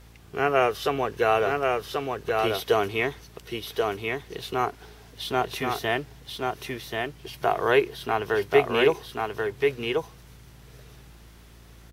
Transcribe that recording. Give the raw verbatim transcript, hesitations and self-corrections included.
Now that I've somewhat got a, now that I've somewhat got a piece a, done here, a piece done here. It's not, it's not it's too not, thin. It's not too thin. It's about right. It's not a very it's big needle. Right. It's not a very big needle.